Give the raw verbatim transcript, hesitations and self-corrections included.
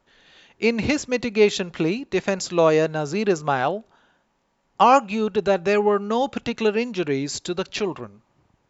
In his mitigation plea, defense lawyer Nazir Ismail argued that there were no particular injuries to the children.